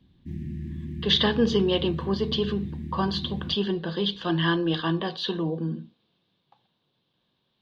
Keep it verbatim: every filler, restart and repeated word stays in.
Gestatten Sie mir, den positiven, konstruktiven Bericht von Herrn Miranda zu loben.